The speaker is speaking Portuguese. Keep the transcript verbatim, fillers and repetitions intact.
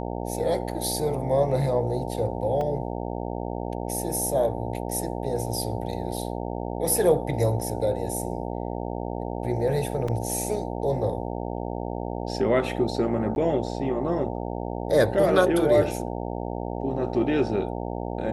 Será que o ser humano realmente é bom? O que você sabe? O que você pensa sobre isso? Qual seria a opinião que você daria assim? Primeiro respondendo sim ou não. Se eu acho que o ser humano é bom, sim ou não? É, por Cara, eu acho, natureza. por natureza,